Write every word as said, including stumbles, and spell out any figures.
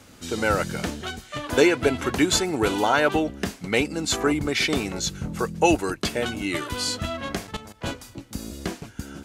America. They have been producing reliable, maintenance-free machines for over ten years.